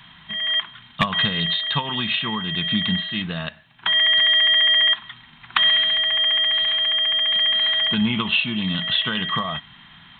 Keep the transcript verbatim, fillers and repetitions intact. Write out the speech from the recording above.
Okay, it's totally shorted if you can see that. The needle's shooting it straight across.